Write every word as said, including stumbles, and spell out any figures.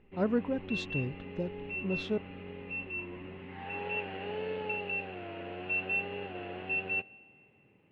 I regret to state that Monsieur